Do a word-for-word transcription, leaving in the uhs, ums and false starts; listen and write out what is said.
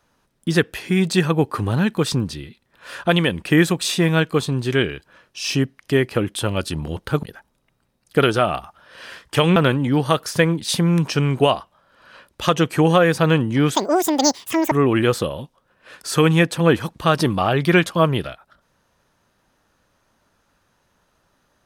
이제 폐지하고 그만할 것인지 아니면 계속 시행할 것인지를 쉽게 결정하지 못합니다. 그러자 경남은 유학생 심준과 파주 교화에 사는 유생, 우생 등이 상소를 올려서 선의회청을 혁파하지 말기를 청합니다.